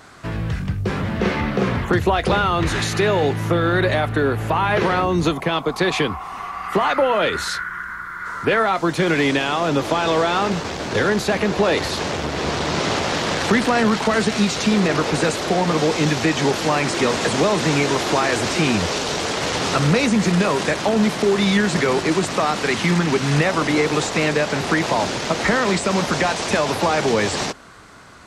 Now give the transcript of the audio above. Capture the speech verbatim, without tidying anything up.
Free Fly Clowns still third after five rounds of competition. Flyboys, their opportunity now in the final round. They're in second place. Free flying requires that each team member possess formidable individual flying skills as well as being able to fly as a team. Amazing to note that only forty years ago it was thought that a human would never be able to stand up in free fall. Apparently someone forgot to tell the Flyboys.